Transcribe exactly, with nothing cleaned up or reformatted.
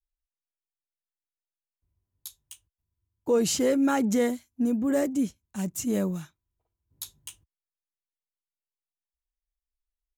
Kòṣeémájẹ ni búrẹ́dì àti ẹ̀wà.